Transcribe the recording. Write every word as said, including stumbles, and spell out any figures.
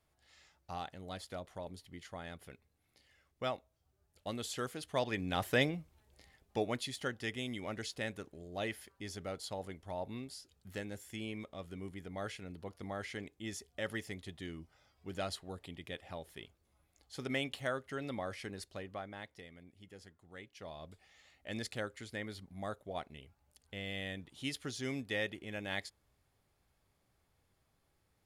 uh, and lifestyle problems to be triumphant? Well, on the surface, probably nothing. But once you start digging, you understand that life is about solving problems. Then the theme of the movie The Martian and the book The Martian is everything to do with us working to get healthy. So the main character in The Martian is played by Matt Damon. He does a great job. And this character's name is Mark Watney. And he's presumed dead in an accident.